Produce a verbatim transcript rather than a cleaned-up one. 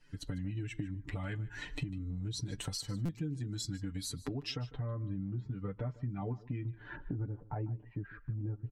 jetzt bei den Videospielen bleiben, die müssen etwas vermitteln, sie müssen eine gewisse Botschaft haben, sie müssen über das hinausgehen, über das eigentliche Spielerische